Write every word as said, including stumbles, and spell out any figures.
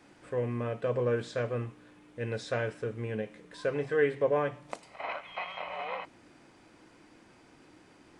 from uh, double oh seven in the south of Munich. seventy-threes, bye bye.